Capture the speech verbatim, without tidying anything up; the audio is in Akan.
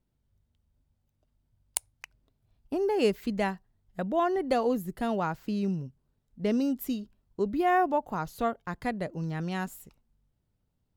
Ndɛ yɛ fida, ɛbɔ ne da ozikan wɔ afe yi mu. Dɛm nti, obiara bɔkɔ asɔr akada onyame ase.